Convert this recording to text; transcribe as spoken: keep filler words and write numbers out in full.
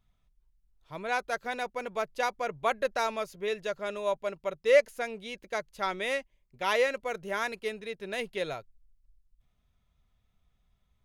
हमरा तखन अपन बच्चा पर बड्ड तामस भेल जखन ओ अपन प्रत्येक सङ्गीत कक्षामे गायन पर ध्यान केन्द्रित नहि केलक।